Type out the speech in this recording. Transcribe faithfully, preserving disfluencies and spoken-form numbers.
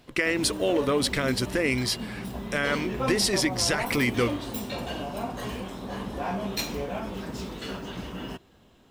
games, all of those kinds of things. Um, this is exactly the